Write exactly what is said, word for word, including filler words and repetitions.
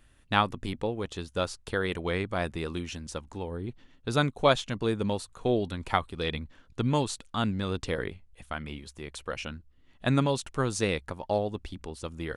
Now the people, which is thus carried away by the illusions of glory, is unquestionably the most cold and calculating, the most unmilitary, if I may use the expression, and the most prosaic of all the peoples of the earth.